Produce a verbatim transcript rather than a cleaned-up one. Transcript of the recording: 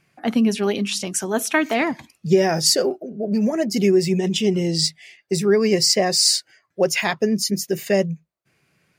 I think is really interesting. So let's start there. Yeah. So what we wanted to do, as you mentioned, is is really assess what's happened since the Fed